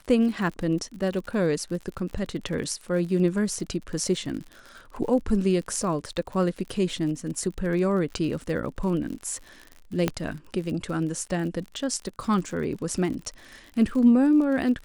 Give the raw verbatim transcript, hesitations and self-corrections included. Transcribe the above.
thing happened that occurs with the competitors for a university position, who openly exalt the qualifications and superiority of their opponents, later giving to understand that just the contrary was meant, and who murmur and